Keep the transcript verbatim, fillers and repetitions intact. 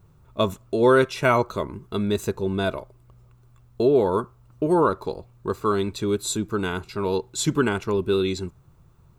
of orichalcum, a mythical metal, or oracle, referring to its supernatural supernatural abilities and